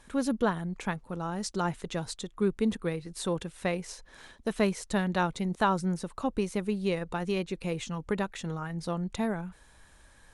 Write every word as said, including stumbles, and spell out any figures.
It was a bland, tranquilized, life-adjusted, group-integrated sort of face, the face turned out in thousands of copies every year by the educational production lines on Terra.